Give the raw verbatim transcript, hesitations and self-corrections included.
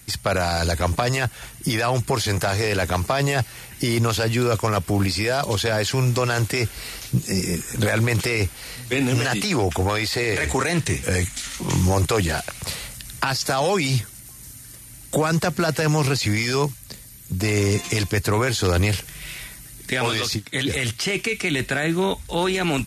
para la campaña y da un porcentaje de la campaña y nos ayuda con la publicidad, o sea, es un donante eh, realmente Benemérito. Nativo, como dice recurrente eh, Montoya. Hasta hoy, ¿cuánta plata hemos recibido de el Petroverso, Daniel? Digamos, lo, el, el cheque que le traigo hoy a Montoya